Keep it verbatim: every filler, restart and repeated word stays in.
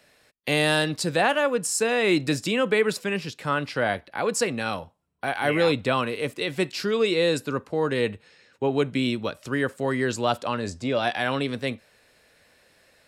And to that, I would say, does Dino Babers finish his contract? I would say no. I, I yeah. really don't. If if it truly is the reported, what would be, what, three or four years left on his deal, I, I don't even think